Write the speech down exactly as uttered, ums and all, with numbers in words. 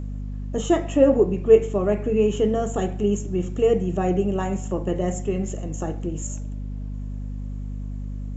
A shared trail would be great for recreational cyclists with clear dividing lines for pedestrians and cyclists.